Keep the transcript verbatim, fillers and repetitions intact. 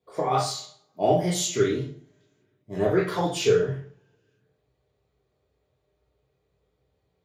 across all history and every culture